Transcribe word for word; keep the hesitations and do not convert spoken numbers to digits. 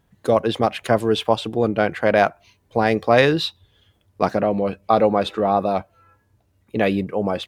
got as much cover as possible and don't trade out playing players. Like I'd almost, I'd almost rather, you know, you'd almost